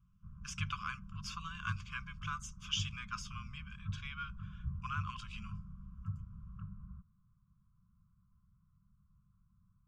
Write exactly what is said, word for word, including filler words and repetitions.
Es gibt auch einen Bootsverleih, einen Campingplatz, verschiedene Gastronomiebetriebe und ein Autokino.